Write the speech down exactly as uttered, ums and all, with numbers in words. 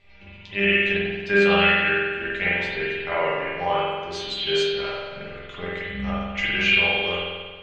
You can design your, your candlestick however you want. This is just uh, you know, a quick uh, traditional look